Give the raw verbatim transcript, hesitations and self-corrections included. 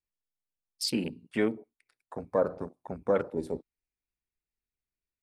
Sí, yo comparto, comparto eso.